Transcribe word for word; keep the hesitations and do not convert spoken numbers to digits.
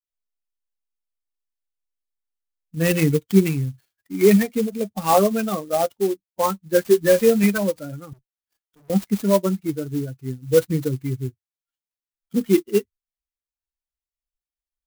नहीं, नहीं, रुकती नहीं है। ये है कि मतलब पहाड़ों में ना रात को पाँच जैसे जैसे ही अंधेरा होता है ना, तो बस की सेवा बंद की कर दी जाती है, बस नहीं चलती है फिर। क्योंकि ए